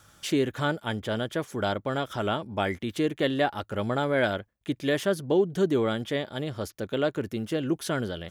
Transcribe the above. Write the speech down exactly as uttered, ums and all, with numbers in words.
शेरखान आंचानाच्या फुडारपणाखाला बाल्टीचेर केल्ल्या आक्रमणावेळार, कितल्याशाच बौध्द देवळांचें आनी हस्तकलाकृतींचें लुकसाण जालें.